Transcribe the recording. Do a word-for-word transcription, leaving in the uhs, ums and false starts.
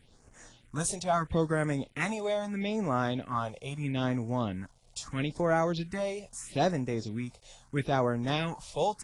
Listen to our programming anywhere in the main line on eighty-nine point one, twenty-four hours a day, seven days a week, with our now full